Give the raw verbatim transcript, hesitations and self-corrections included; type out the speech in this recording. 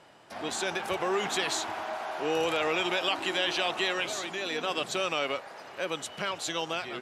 We'll send it for Baroutis. Oh, they're a little bit lucky there, Žalgiris. Nearly another turnover. Evans pouncing on that.